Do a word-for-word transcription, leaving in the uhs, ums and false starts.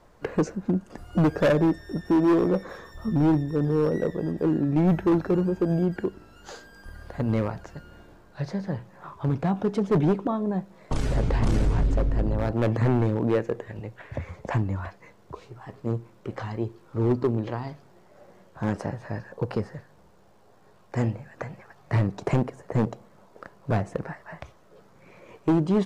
भिखारी नहीं होगा, अमीर बनने वाला बनूंगा, लीड रोल करूंगा सर, लीड रोल। धन्यवाद सर। अच्छा सर, अमिताभ बच्चन से भीख मांगना है सर? धन्यवाद सर, धन्यवाद, मैं धन्य हो गया सर, धन्यवाद धन्यवाद। कोई बात नहीं, भिखारी रोल तो मिल रहा है। हाँ सर सर ओके सर, धन्यवाद धन्यवाद, thank you thank you sir, thank you, bye sir, bye bye. ये जी